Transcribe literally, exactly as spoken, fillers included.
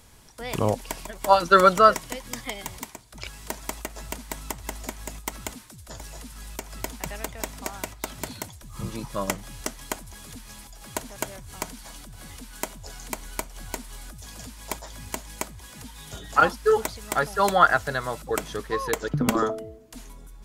Quick. No. Monster, what's up? I gotta go pause. G con. I still, I still want F N M L four to showcase it like tomorrow.